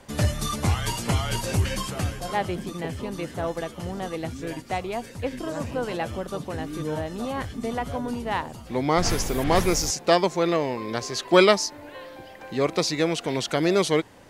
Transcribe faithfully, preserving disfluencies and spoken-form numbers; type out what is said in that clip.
La designación de esta obra como una de las prioritarias es producto del acuerdo con la ciudadanía de la comunidad. Lo más, este, lo más necesitado fue lo, las escuelas y ahorita seguimos con los caminos.